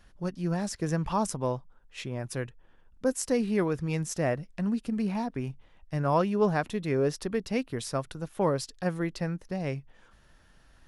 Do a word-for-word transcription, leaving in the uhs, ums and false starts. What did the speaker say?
"What you ask is impossible," she answered. "But stay here with me instead, and we can be happy, and all you will have to do is to betake yourself to the forest every tenth day."